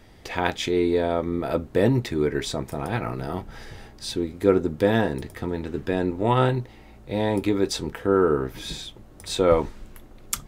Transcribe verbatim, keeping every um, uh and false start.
attach a, um, a bend to it or something. I don't know. So we can go to the bend, come into the bend one, and give it some curves. So